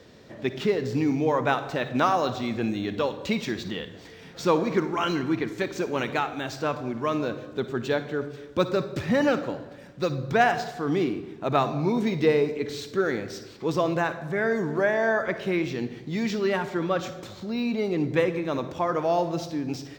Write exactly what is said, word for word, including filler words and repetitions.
The kids knew more about technology than the adult teachers did. So we could run and we could fix it when it got messed up, and we'd run the, the projector. But the pinnacle, the best for me about movie day experience was on that very rare occasion, usually after much pleading and begging on the part of all of the students,